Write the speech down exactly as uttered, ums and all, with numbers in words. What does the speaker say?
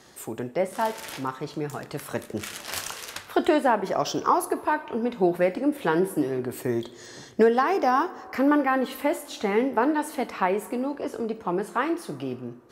Food und deshalb mache ich mir heute Fritten. Fritteuse habe ich auch schon ausgepackt und mit hochwertigem Pflanzenöl gefüllt. Nur leider kann man gar nicht feststellen, wann das Fett heiß genug ist, um die Pommes reinzugeben.